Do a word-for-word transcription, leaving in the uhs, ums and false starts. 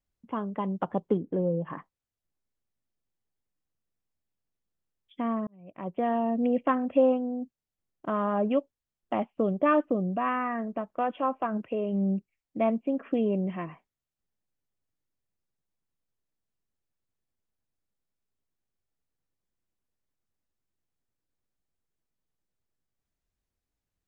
ฟังกันปกติเลยค่ะใช่อาจจะมีฟังเพลงเอ่อยุคแปดศูนย์เก้าศูนย์บ้างแต่ก็ชอบฟังเพลง Dancing Queen ค่ะ